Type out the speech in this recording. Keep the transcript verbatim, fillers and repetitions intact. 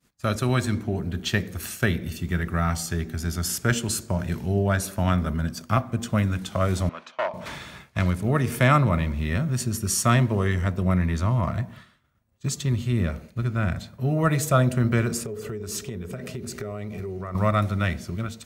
So it's always important to check the feet if you get a grass seed, because there's a special spot you always find them, and it's up between the toes on the top. And we've already found one in here. This is the same boy who had the one in his eye. Just in here, look at that. Already starting to embed itself through the skin. If that keeps going, it'll run right underneath. So we're going to